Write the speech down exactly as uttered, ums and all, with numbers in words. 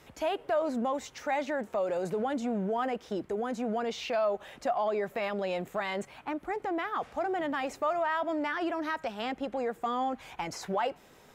Take those most treasured photos, the ones you want to keep, the ones you want to show to all your family and friends, and print them out. Put them in a nice photo album. Now you don't have to hand people your phone and swipe